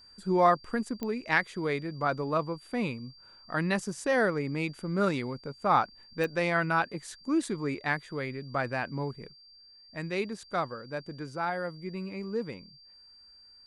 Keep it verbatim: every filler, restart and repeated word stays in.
who are principally actuated by the love of fame are necessarily made familiar with the thought that they are not exclusively actuated by that motive, and they discover that the desire of getting a living